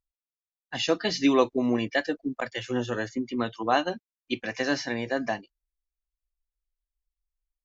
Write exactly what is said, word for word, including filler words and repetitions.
Això que es diu la comunitat que comparteix unes hores d'íntima trobada i pretesa serenitat d'ànim.